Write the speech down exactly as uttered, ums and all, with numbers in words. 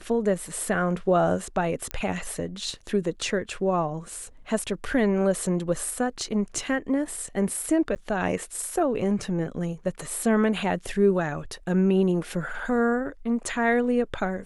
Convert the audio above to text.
Muffled as the sound was by its passage through the church walls, Hester Prynne listened with such intentness and sympathized so intimately that the sermon had throughout a meaning for her entirely apart